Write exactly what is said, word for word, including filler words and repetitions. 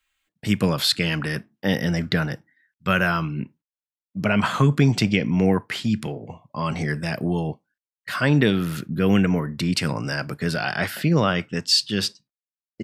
people have scammed it and, and they've done it. But um, but I'm hoping to get more people on here that will kind of go into more detail on that, because I, I feel like that's just